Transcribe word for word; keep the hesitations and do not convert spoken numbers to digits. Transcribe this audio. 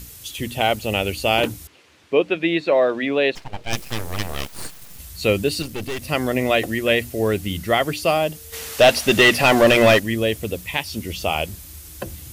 There's two tabs on either side. Both of these are relays for the nighttime running lights. So this is the daytime running light relay for the driver's side. That's the daytime running light relay for the passenger side.